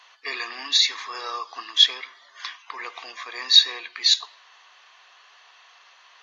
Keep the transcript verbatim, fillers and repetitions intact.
El anuncio fue dado a conocer por la Conferencia del Episcopado.